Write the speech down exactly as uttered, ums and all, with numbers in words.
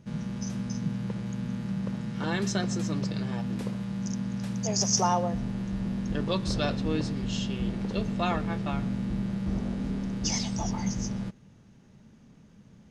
I'm sensing something's gonna happen. There's a flower. There are books about toys and machines. Oh, flower, high flower. You're the fourth.